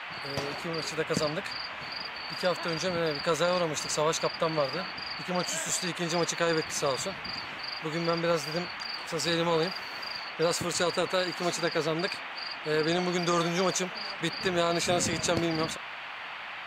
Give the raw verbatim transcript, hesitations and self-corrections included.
İki maçı da kazandık. İki hafta önce bir kazaya uğramıştık. Savaş kaptan vardı. İki maç üst üste ikinci maçı kaybetti sağ olsun. Bugün ben biraz dedim sazı elime alayım. Biraz fırça ata ata iki maçı da kazandık. Benim bugün dördüncü maçım. Bittim ya, nişanası gideceğim bilmiyorum.